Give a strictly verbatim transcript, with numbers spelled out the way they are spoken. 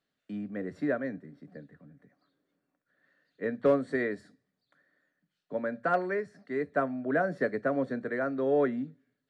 y merecidamente insistentes con el tema. Entonces, comentarles que esta ambulancia que estamos entregando hoy